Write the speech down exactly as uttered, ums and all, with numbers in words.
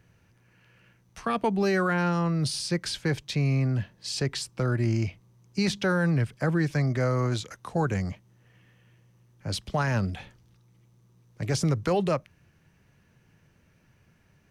Probably around six fifteen, six thirty Eastern, if everything goes according as planned. I guess in the build-up